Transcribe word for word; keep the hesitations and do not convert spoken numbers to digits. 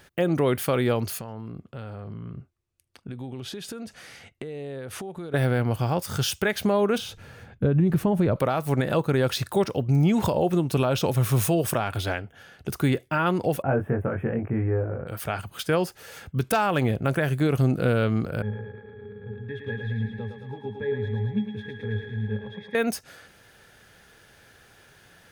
Android variant van um, de Google Assistant. Uh, voorkeuren hebben we helemaal gehad. Gespreksmodus. Uh, de microfoon van je apparaat wordt na elke reactie kort opnieuw geopend om te luisteren of er vervolgvragen zijn. Dat kun je aan of uitzetten als je één keer je uh, vraag hebt gesteld. Betalingen. Dan krijg je keurig een um, uh, display te zien dat Google Pay nog niet beschikbaar is in de assistent.